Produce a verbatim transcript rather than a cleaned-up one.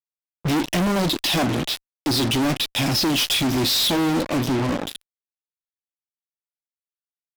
The Emerald Tablet is a direct passage to the soul of the world.